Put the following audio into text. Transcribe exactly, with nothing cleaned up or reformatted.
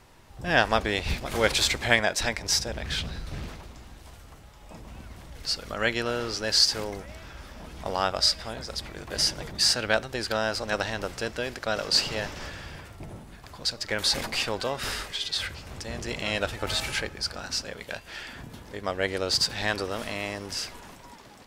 Yeah, it might be, might be worth just repairing that tank instead, actually. So my regulars, they're still alive, I suppose. That's probably the best thing that can be said about them. These guys, on the other hand, are dead though. The guy that was here, of course, had to get himself killed off, which is just freaking dandy. And I think I'll just retreat these guys. There we go. Leave my regulars to handle them, and